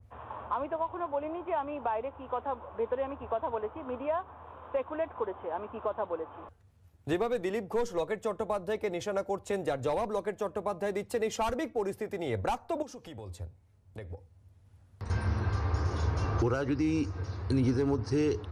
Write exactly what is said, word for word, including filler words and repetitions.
আমি তো কখনো বলিনি যে আমি বাইরে কি কথা, ভেতরে আমি কি কথা বলেছি। মিডিয়া স্পেকুলেট করেছে আমি কি কথা বলেছি। যেভাবে দিলীপ ঘোষ লকেট চট্টোপাধ্যায়কে নিশানা করছেন, যার জবাব লকেট চট্টোপাধ্যায় দিচ্ছেন, এই সার্বিক পরিস্থিতি নিয়ে ব্রাত্য বসু কি বলছেন দেখব। ওরা যদি নিজেদের মধ্যে